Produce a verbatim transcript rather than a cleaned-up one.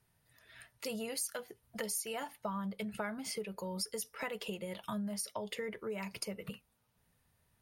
The use of the C F bond in pharmaceuticals is predicated on this altered reactivity.